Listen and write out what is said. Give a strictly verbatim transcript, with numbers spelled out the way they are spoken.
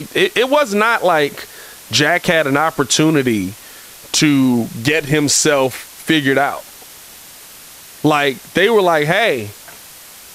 it, it was not like Jack had an opportunity to get himself figured out. Like, they were like, hey,